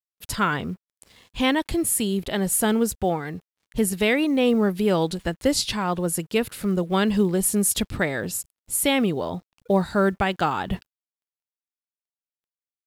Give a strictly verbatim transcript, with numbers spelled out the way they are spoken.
time, Hannah conceived and a son was born. His very name revealed that this child was a gift from the one who listens to prayers, Samuel, or heard by God.